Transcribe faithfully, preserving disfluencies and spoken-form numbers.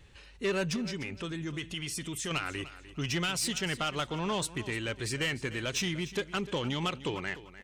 e raggiungimento degli obiettivi istituzionali. Luigi Massi ce ne parla con un ospite, il presidente della Civit, Antonio Martone.